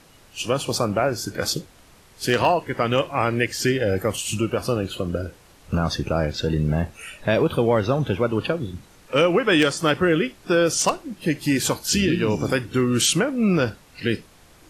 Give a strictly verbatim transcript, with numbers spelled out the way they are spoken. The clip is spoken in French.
Souvent, soixante balles, c'est assez. C'est rare que t'en as en excès euh, quand tu tues deux personnes avec soixante balles. Non, c'est clair, solidement. Euh, outre Warzone, t'as joué à d'autres choses? Euh, oui, ben, il y a Sniper Elite cinq qui est sorti oui. il y a peut-être deux semaines. Je l'ai